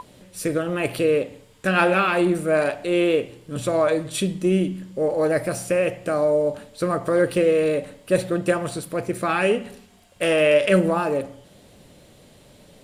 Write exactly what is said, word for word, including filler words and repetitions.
secondo me che tra live e non so il C D o, o la cassetta o insomma quello che, che ascoltiamo su Spotify è, è uguale.